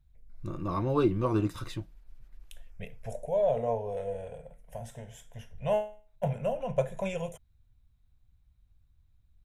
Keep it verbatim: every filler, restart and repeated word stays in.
Normalement, ouais, il meurt de l'extraction. Mais pourquoi alors euh, Enfin, ce que, ce que je- Non, non, non, pas que quand il recrute.